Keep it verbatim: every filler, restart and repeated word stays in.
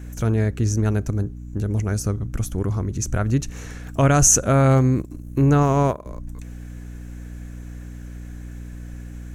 w stronie jakieś zmiany, to będzie można je sobie po prostu uruchomić i sprawdzić. Oraz um, no